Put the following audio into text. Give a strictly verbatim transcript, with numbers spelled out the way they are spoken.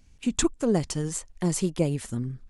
He took the letters as he gave them.